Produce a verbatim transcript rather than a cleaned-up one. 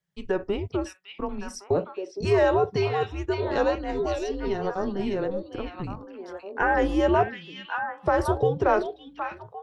vida bem promíscua e ela tem a vida, ela é nerdzinha, ela vai ler, ela é muito tranquila. Aí ela faz um contrato.